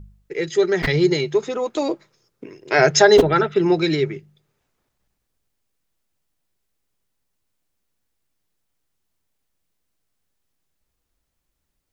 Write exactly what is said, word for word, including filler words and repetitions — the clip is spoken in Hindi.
एक्चुअल में है ही नहीं, तो फिर वो तो अच्छा नहीं होगा ना फिल्मों के लिए भी।